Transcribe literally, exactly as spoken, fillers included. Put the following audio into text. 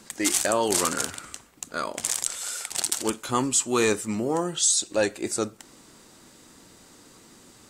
the L Runner L, what comes with more, like, it's a